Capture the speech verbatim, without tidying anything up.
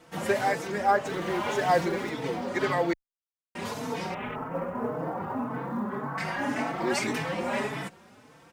Say hi to the, hi to the people. Say hi to the people. Give them a wave. You see?